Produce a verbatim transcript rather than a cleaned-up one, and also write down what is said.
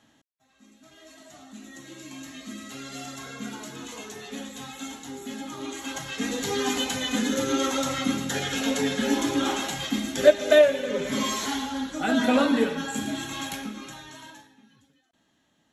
Pepe and Colombia.